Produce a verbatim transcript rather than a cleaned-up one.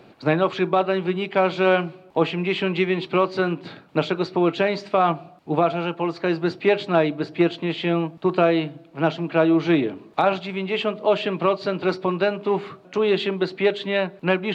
Z najnowszych badań wynika, że osiemdziesiąt dziewięć procent naszego społeczeństwa uważa, że Polska jest bezpieczna i bezpiecznie się tutaj w naszym kraju żyje. Aż dziewięćdziesiąt osiem procent respondentów czuje się bezpiecznie w najbliższym